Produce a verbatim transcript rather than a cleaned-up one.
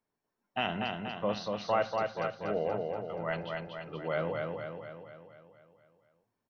And, and because Christ declared war and went to the well,